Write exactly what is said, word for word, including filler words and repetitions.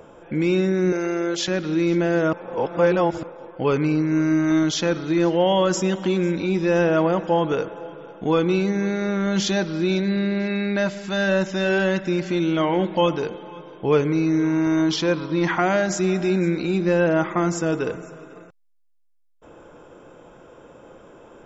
من شر ما خلق ومن شر غاسق إذا وقب ومن شر النفاثات في العقد ومن شر حاسد إذا حسد.